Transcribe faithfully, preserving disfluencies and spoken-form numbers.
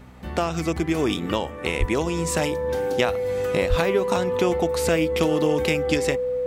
ター附属病院の病院祭や配慮環境国際共同研究センター